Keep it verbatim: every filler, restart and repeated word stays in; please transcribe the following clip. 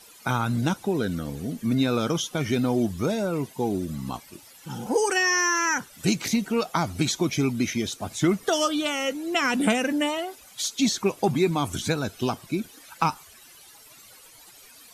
A na kolenou měl roztaženou velkou mapu. Hurá! Vykřikl a vyskočil, když je spatřil. To je nádherné! Stiskl oběma vřele tlapky a